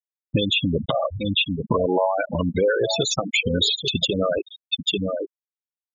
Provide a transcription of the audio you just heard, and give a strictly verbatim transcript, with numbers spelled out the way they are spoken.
mentioned above mentioned above rely on various assumptions to generate to generate